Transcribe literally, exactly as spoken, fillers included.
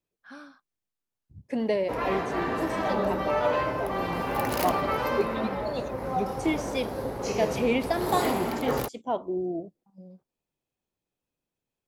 근데 알지. 헬스장 다 평일에 막 기본이 육, 칠십 그러니까 제일 싼 방이 육, 칠십 하고